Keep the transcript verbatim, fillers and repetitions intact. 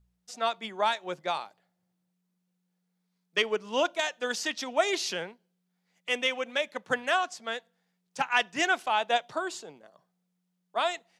must not be right with God. They would look at their situation and they would make a pronouncement to identify that person now, right?